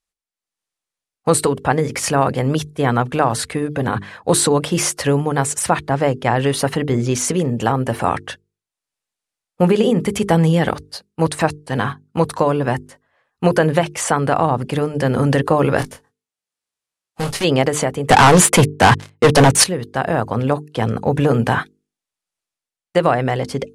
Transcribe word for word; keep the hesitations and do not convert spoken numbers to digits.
Hon stod panikslagen mitt i en av glaskuberna och såg hisstrummornas svarta väggar rusa förbi i svindlande fart. Hon ville inte titta neråt, mot fötterna, mot golvet, mot den växande avgrunden under golvet. Hon tvingade sig att inte alls titta utan att sluta ögonlocken och blunda. Det var emellertid